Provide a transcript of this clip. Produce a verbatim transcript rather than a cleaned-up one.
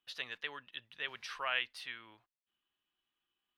interesting that they were they would try to